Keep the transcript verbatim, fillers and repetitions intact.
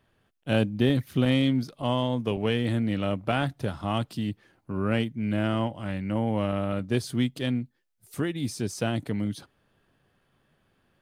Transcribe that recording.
Uh, Flames all the way, Hanila. Back to hockey right now. I know uh, this weekend, Freddie Sasakamoose